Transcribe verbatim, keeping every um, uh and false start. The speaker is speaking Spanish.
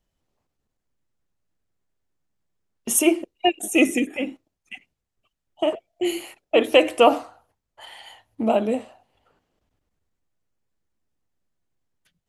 Sí, sí, sí, sí. Perfecto. Vale.